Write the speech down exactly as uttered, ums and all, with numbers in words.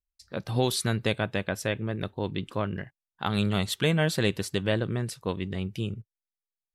at host ng Teka Teka segment na COVID Corner, ang inyong explainer sa latest development sa COVID nineteen.